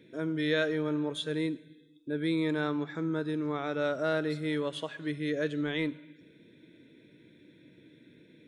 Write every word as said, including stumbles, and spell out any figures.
الأنبياء والمرسلين نبينا محمد وعلى آله وصحبه أجمعين.